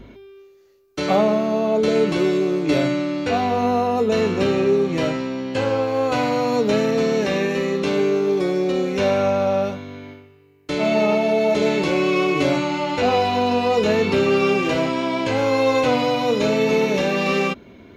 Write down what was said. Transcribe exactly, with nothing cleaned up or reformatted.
Alleluia, alleluia, alleluia. Alleluia, alleluia, alleluia.